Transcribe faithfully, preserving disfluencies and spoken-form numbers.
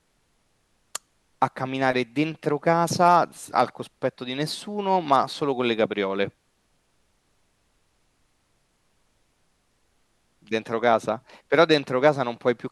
a camminare dentro casa s- al cospetto di nessuno, ma solo con le capriole. Dentro casa? Però dentro casa non puoi più